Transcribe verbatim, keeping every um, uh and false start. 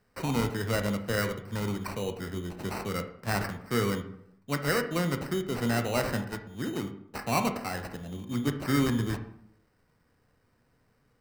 teenager who had an affair with a Canadian soldier who was just sort of passing through. And when Eric learned the truth as an adolescent, it really traumatized him, and he withdrew into his